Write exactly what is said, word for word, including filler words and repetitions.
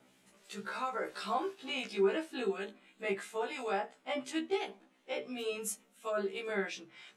To cover completely with a fluid, make fully wet, and to dip, it means full immersion.